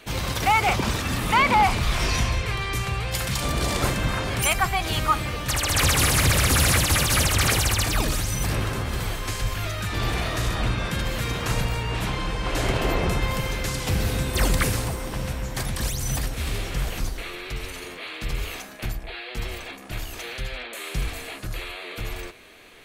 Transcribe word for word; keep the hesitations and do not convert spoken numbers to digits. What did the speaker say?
命令命令電化線に移行する。